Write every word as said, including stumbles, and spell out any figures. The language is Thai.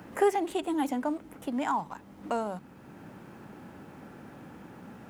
คือฉันคิดยังไงฉันก็คิดไม่ออกอ่ะเออ